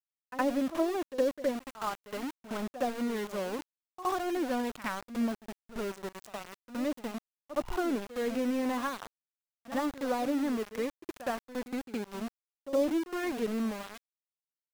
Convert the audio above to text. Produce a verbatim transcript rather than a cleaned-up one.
I have been told that Sir Francis Austin, when seven years old, bought on his own account and must have supposed with his father's permission, a pony for a guinea and a half, and after riding him with great success for two seasons, sold him for a guinea more.